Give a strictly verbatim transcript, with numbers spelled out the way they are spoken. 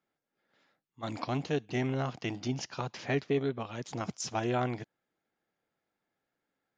Man konnte demnach den Dienstgrad Feldwebel bereits nach zwei Jahren